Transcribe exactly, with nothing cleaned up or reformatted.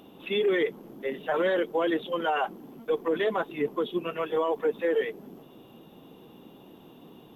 sirve el saber cuáles son la, los problemas y después uno no le va a ofrecer